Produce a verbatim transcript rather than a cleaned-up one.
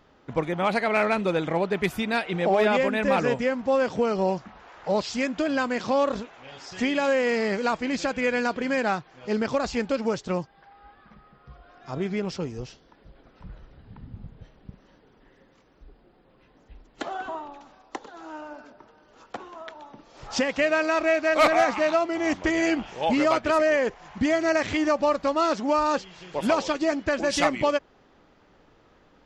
Porque me vas a acabar hablando del robot de piscina y me voy Oyentes a poner malo. De tiempo de juego. Os siento en la mejor fila de la Philippe Chatrier, en la primera. El mejor asiento es vuestro. Abrid bien los oídos. Se queda en la red el Jerez de Dominic Thiem. Oh, y otra vez, bien elegido por Tomás Guas. Los oyentes de tiempo de...